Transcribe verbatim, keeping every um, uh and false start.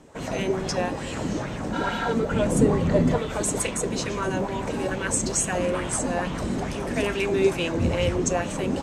And uh, come across and uh, come across this exhibition while I'm walking, and I must just say it is uh, incredibly moving, and uh, thank you.